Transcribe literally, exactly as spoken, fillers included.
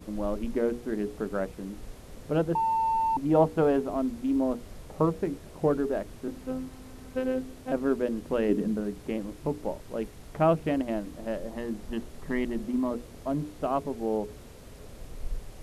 well. He goes through his progressions. But at the he also is on the most perfect quarterback system that has ever been played in the game of football. Like, Kyle Shanahan ha has just created the most unstoppable